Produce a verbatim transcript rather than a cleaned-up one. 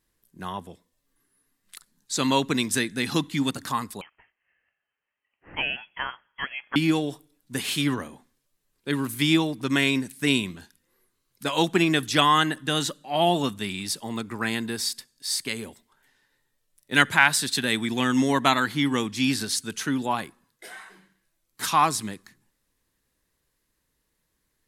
novel. Some openings, they, they hook you with a conflict. Reveal the hero. They reveal the main theme. The opening of John does all of these on the grandest scale. In our passage today, we learn more about our hero, Jesus, the true light, cosmic,